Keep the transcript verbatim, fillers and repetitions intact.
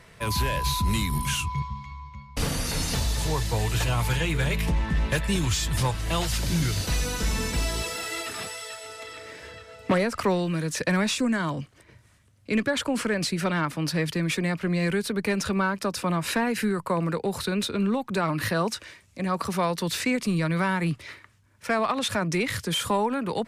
R zes Nieuws. Voor Bodegraven-Reewijk, het nieuws van elf uur. Mariette Krol met het N O S-journaal. In de persconferentie vanavond heeft demissionair premier Rutte bekendgemaakt dat vanaf vijf uur komende ochtend een lockdown geldt, in elk geval tot veertien januari. Vrijwel alles gaat dicht, de scholen, de opvang